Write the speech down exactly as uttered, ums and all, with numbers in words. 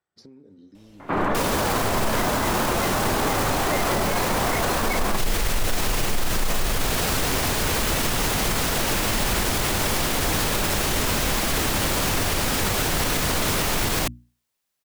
and leave.